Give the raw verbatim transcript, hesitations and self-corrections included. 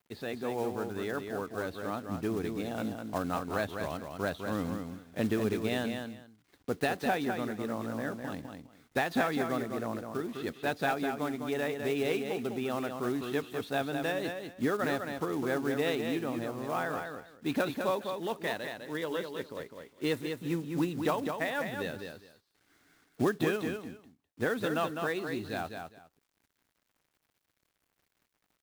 They say go over to the airport restaurant and do it again, or not restaurant, restroom, and do it again. But that's how you're going to get on an airplane. That's how you're going to get on a cruise ship. That's how you're going to get a, be able to be on a cruise ship for seven days. You're going to have to prove every day you don't have a virus. Because, folks, look at it realistically. If, if you, we don't have this, we're doomed. There's enough crazies out there.